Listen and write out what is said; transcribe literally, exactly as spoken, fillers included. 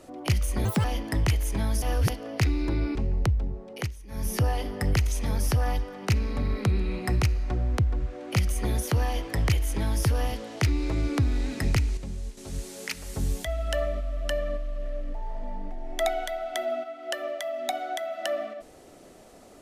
It's no sweat, it's no sweat. Mm. It's no sweat, it's no sweat. Mm. It's no sweat, it's no sweat. Mm.